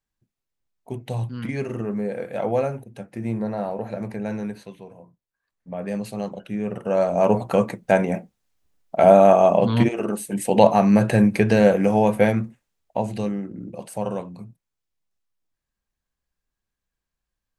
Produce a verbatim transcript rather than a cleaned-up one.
كنت امم. هطير م- اولا كنت هبتدي ان انا اروح الاماكن اللي انا نفسي ازورها. بعدها مثلا اطير آه، اروح كواكب تانية. آه، اه. اطير في الفضاء عامة كده اللي هو فاهم. افضل اتفرج.